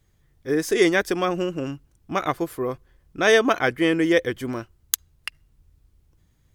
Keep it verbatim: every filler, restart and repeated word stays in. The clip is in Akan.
Ɛsɛ sɛ yɛnya tema honhom ma afoforɔ na yɛma adwene no yɛ adwuma.